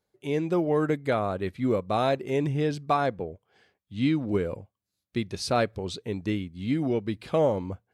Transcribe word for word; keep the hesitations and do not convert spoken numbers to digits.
in the Word of God, if you abide in His Bible, you will be disciples indeed. You will become